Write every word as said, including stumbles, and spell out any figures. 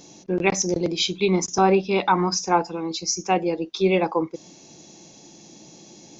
Il progresso delle discipline storiche ha mostrato la necessità di arricchire la competenza.